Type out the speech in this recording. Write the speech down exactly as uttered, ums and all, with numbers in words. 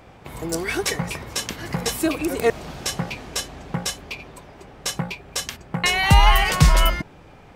And the rockers. It's so easy.